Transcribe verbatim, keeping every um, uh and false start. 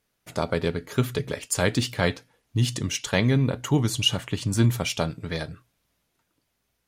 dabei der Begriff der Gleichzeitigkeit nicht im strengen naturwissenschaftlichen Sinn verstanden werden.